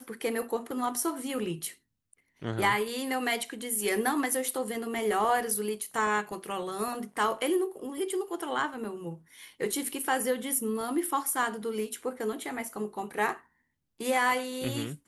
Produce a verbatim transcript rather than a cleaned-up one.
porque meu corpo não absorvia o lítio. E Aham. aí meu médico dizia, não, mas eu estou vendo melhoras, o lítio está controlando e tal. Ele não, o lítio não controlava meu humor. Eu tive que fazer o desmame forçado do lítio, porque eu não tinha mais como comprar. E aí Uhum.